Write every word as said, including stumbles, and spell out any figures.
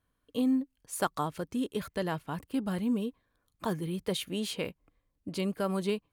ان ثقافتی اختلافات کے بارے میں قدرے تشویش ہے جن کا مجھے